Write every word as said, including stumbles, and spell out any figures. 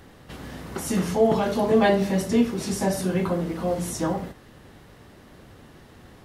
S'il faut retourner manifester, il faut aussi s'assurer qu'on ait des conditions.